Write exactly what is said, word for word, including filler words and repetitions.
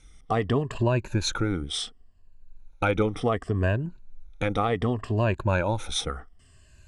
I don't like this cruise. I don't like the men, and I don't like my officer.